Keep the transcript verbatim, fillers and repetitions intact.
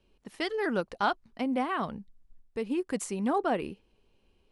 The fiddler looked up and down, but he could see nobody.